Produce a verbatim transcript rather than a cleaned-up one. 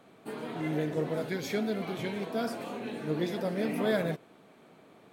Y la incorporación de nutricionistas lo que hizo también fue